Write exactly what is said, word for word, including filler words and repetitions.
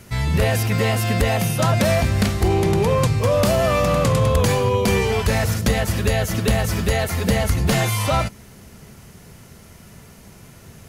Desce que desce que desce, sobe. Oh, oh, oh, oh, oh. Desce que desce que desce que desce que desce que desce que desce, sobe.